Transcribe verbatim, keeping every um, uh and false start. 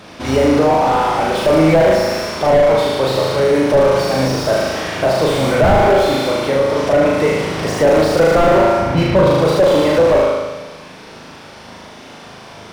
Pidiendo a, a los familiares para, por supuesto, pedir todo lo que sea necesario, gastos funerarios y cualquier otro trámite que esté a nuestro cargo, y por supuesto asumiendo